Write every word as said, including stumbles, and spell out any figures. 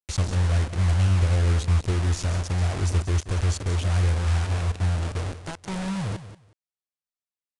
something like nine dollars and thirty cents, and that was the first participation I ever had on a Canada Bill. That's all right.